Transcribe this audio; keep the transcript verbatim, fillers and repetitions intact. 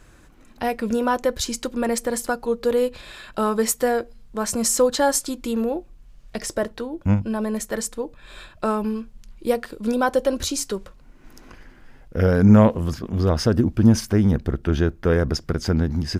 A jak vnímáte přístup Ministerstva kultury? Vy jste vlastně součástí týmu expertů hmm. na ministerstvu. Um, jak vnímáte ten přístup? No v, v zásadě úplně stejně, protože to je bezprecedentní